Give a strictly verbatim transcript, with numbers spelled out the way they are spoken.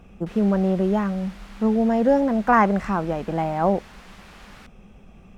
หรือพิมพ์วันนี้หรือยังรู้ไหมเรื่องนั้นกลายเป็นข่าวใหญ่ไปแล้ว